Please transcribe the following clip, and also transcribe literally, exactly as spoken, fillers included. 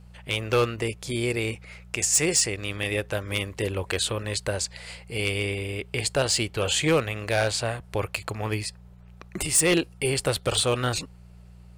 en donde quiere que cesen inmediatamente lo que son estas eh, esta situación en Gaza, porque como dice, dice él, estas personas